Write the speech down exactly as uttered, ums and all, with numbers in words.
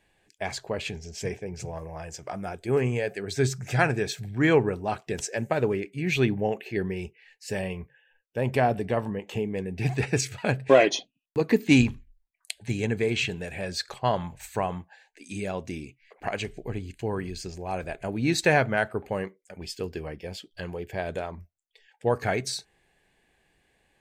ask questions and say things along the lines of, I'm not doing it. There was this kind of this real reluctance. And by the way, usually you won't hear me saying, thank God the government came in and did this. But right. Look at the the innovation that has come from the E L D. Project forty-four uses a lot of that. Now, we used to have MacroPoint, and we still do, I guess, and we've had um, FourKites.